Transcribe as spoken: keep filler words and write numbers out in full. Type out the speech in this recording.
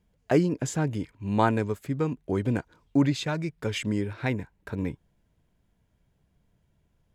ꯑꯏꯪ ꯑꯁꯥꯒꯤ ꯃꯥꯟꯅꯕ ꯐꯤꯚꯝ ꯑꯣꯏꯕꯅ ꯑꯣꯔꯤꯁꯥꯒꯤ ꯀꯁꯃꯤꯔ ꯍꯥꯏꯅ ꯈꯪꯅꯩ꯫